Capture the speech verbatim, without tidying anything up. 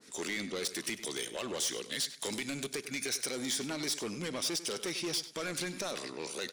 recurriendo a este tipo de evaluaciones, combinando técnicas tradicionales con nuevas estrategias para enfrentar los retos.